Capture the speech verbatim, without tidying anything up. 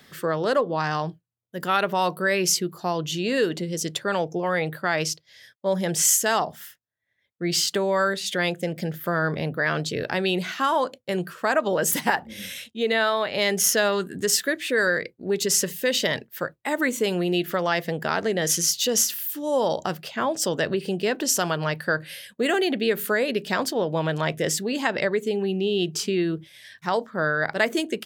For a little while, the God of all grace who called you to his eternal glory in Christ will himself restore, strengthen, confirm, and ground you. I mean, how incredible is that? You know, and so the scripture, which is sufficient for everything we need for life and godliness, is just full of counsel that we can give to someone like her. We don't need to be afraid to counsel a woman like this. We have everything we need to help her. But I think the